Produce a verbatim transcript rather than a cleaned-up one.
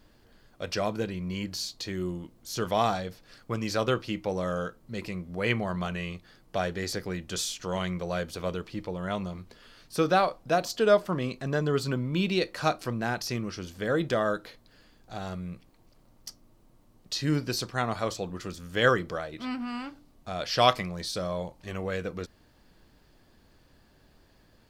a job that he needs to survive when these other people are making way more money by basically destroying the lives of other people around them. So that that stood out for me. And then there was an immediate cut from that scene, which was very dark, um, to the Soprano household, which was very bright, mm-hmm. uh, shockingly so, in a way that was...